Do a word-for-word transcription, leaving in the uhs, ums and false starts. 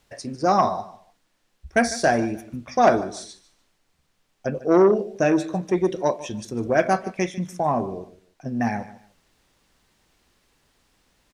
settings are. Press Save and Close, and all those configured options for the web application firewall are now